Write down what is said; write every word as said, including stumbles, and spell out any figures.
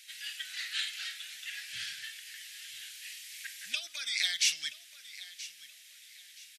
Nobody actually...